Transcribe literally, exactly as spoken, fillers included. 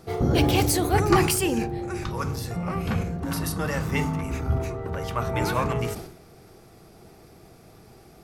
Er kehrt zurück, Maxim. Unsinn. Das ist nur der Wind, Eva. Aber ich mache mir Sorgen um die...